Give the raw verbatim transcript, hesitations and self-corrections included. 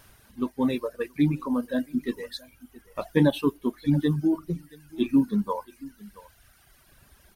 lo poneva tra i primi comandanti tedeschi, appena sotto Hindenburg e Ludendorff.